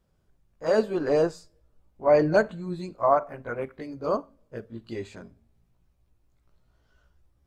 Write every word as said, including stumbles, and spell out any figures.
as well as while not using or interacting the application.